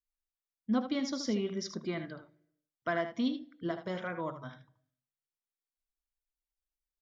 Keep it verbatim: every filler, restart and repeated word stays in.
No pienso seguir discutiendo. Para ti, la perra gorda.